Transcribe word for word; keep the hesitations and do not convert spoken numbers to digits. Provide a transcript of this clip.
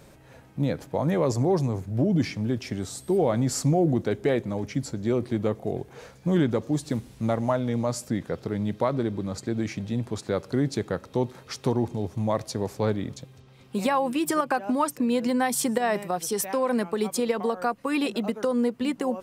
Нет, вполне возможно, в будущем, лет через сто, они смогут опять научиться делать ледоколы. Ну или, допустим, нормальные мосты, которые не падали бы на следующий день после открытия, как тот, что рухнул в марте во Флориде. Я увидела, как мост медленно оседает. Во все стороны полетели облака пыли, и бетонные плиты упали